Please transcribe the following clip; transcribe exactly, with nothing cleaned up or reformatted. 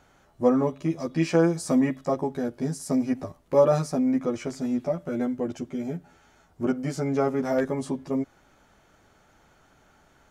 वर्णों की अतिशय समीपता को कहते हैं संहिता। परः सन्निकर्ष संहिता पहले हम पढ़ चुके हैं। वृद्धि संज्ञा विधायकम सूत्रम